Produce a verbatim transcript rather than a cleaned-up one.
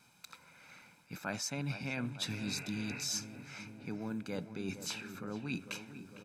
If I send him to his deeds, he won't get bathed for a week.